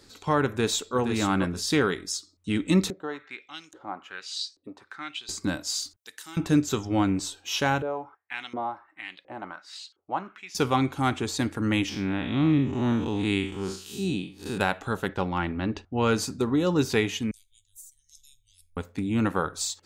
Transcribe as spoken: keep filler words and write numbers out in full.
part of this early this on in the series. You integrate the unconscious into consciousness, the contents of one's shadow, anima, and animus. One piece of unconscious information, that perfect alignment, was the realization with the universe.